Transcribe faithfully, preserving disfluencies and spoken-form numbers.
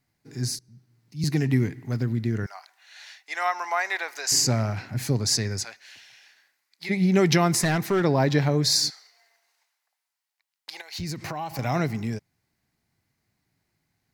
is he's going to do it, whether we do it or not. You know, I'm reminded of this, uh, I feel to say this. I, you, you know John Sanford, Elijah House? You know, he's a prophet. I don't know if you knew that.